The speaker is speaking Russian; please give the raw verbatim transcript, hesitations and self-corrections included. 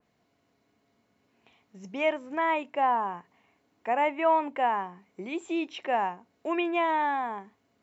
сбер знайка коровенка лисичка у меня